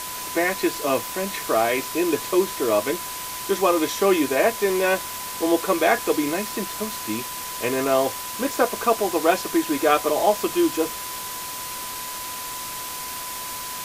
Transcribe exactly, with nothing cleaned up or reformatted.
batches of French fries in the toaster oven. Just wanted to show you that, and uh, when we'll come back, they'll be nice and toasty. And then I'll mix up a couple of the recipes we got, but I'll also do just